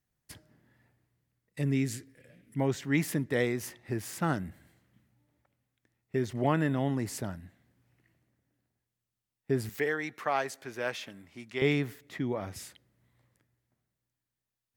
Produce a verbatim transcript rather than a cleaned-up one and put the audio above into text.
in these most recent days, his son, his one and only son, his very prized possession, he gave to us.